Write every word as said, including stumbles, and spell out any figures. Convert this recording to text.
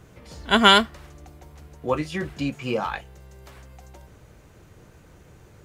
Uh-huh. What is your D P I?